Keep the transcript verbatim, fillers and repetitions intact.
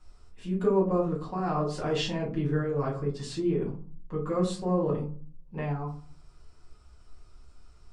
If you go above the clouds, I shan't be very likely to see you, but go slowly, now.